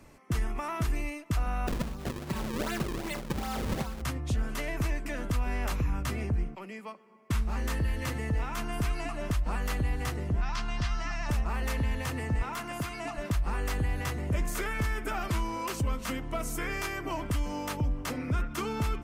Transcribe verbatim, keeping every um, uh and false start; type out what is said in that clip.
ma vie, ah. J'en ai vu que toi, ya habibi. On y va. Allez, allez, allez, allez, allez, allez, allez, allez, allez, allez. Excès d'amour, je crois que je vais passer mon tour. On a tout